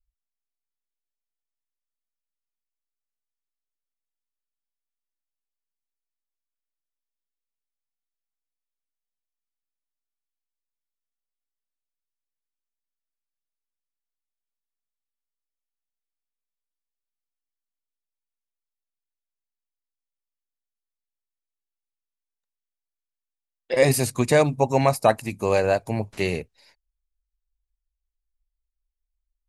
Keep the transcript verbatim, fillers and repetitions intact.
Eh, se escucha un poco más táctico, ¿verdad? Como que